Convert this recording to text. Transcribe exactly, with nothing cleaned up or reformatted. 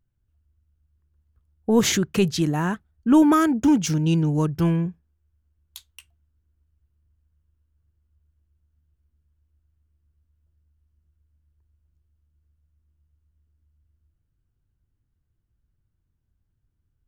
Oṣù kejìlá ló máa ń dùn jù nínú ọdún.